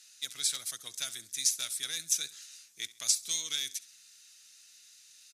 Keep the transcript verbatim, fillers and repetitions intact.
Ha preso la facoltà Adventista a Firenze, è pastore.